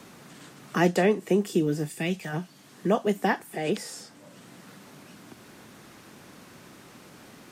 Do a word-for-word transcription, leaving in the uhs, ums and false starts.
I don't think he was a faker. Not with that face.